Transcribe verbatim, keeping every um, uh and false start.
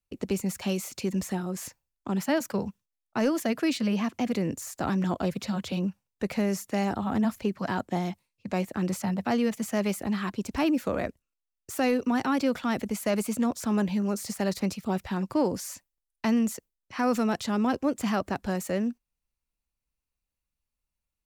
the business case to themselves on a sales call. I also, crucially, have evidence that I'm not overcharging because there are enough people out there who both understand the value of the service and are happy to pay me for it. So my ideal client for this service is not someone who wants to sell a twenty-five pound course. And however much I might want to help that person,